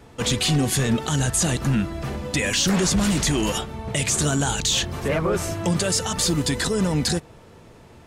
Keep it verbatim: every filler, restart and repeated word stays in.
Deutsche Kinofilm aller Zeiten. Der Schuh des Manitou. Extra large. Servus. Und als absolute Krönung trifft